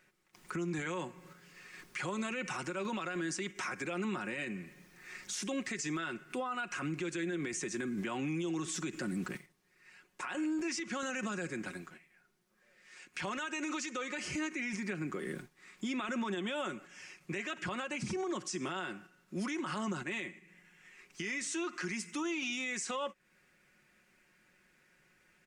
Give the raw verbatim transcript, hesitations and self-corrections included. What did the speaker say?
그런데요, 변화를 받으라고 말하면서 이 받으라는 말엔 수동태지만 또 하나 담겨져 있는 메시지는 명령으로 쓰고 있다는 거예요. 반드시 변화를 받아야 된다는 거예요. 변화되는 것이 너희가 해야 될 일들이라는 거예요. 이 말은 뭐냐면 내가 변화될 힘은 없지만 우리 마음 안에 예수 그리스도에 의해서